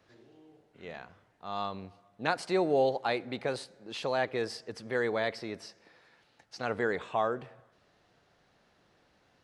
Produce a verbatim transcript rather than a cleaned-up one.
Yeah. Um, not steel wool, I, because the shellac is, it's very waxy, it's, it's not a very hard